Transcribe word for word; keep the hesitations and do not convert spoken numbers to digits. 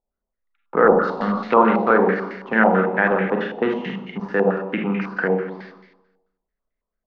Birds on stony soils generally gather vegetation instead of digging scrapes.